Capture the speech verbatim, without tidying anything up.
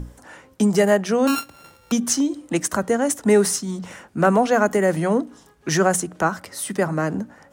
Indiana Jones, E T, l'extraterrestre, mais aussi Maman, j'ai raté l'avion, Jurassic Park, Superman,